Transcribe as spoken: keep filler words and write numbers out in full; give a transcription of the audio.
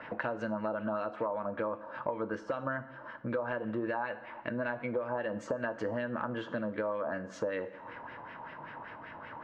cousin and let him know that's where I want to go over the summer, and go ahead and do that, and then I can go ahead and send that to him. I'm just going to go and say